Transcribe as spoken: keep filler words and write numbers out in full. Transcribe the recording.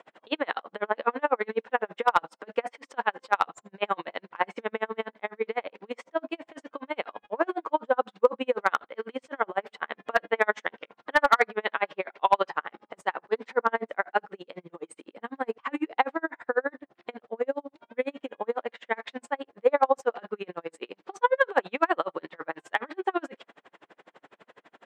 email. They're like, oh no, we're going to be put out of jobs. But guess who still has jobs? Mailmen. I see my mailman every day. We still get physical mail. Oil and coal jobs will be around, at least in our lifetime, but they are shrinking. Another argument I hear all the time is that wind turbines are ugly and noisy. And I'm like, have you ever heard an oil rig, an oil extraction site? They are also ugly and noisy. Plus, I don't know about you, I love wind turbines. Ever since I was a kid,